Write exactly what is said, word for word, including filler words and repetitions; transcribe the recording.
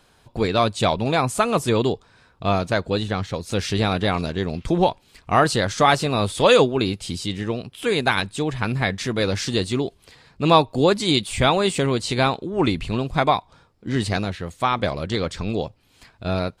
轨道角动量三个自由度，呃，在国际上首次实现了这样的这种突破，而且刷新了所有物理体系之中最大纠缠态制备的世界纪录。那么，国际权威学术期刊《物理评论快报》日前呢是发表了这个成果，呃，